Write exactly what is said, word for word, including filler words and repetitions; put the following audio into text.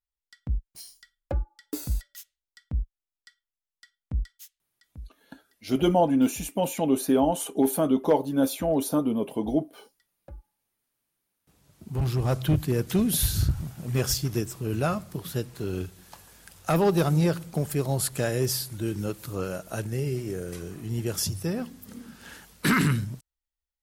Je demande une suspension de séance aux fins de coordination au sein de notre groupe. Bonjour à toutes et à tous. Merci d'être là pour cette avant-dernière conférence K S de notre année universitaire.